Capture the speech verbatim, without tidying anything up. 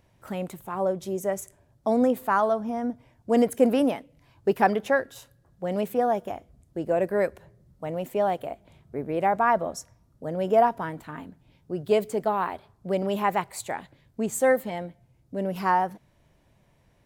claim to follow Jesus only follow him when it's convenient. We come to church when we feel like it. We go to group when we feel like it. We read our Bibles when we get up on time. We give to God when we have extra. We serve him when we have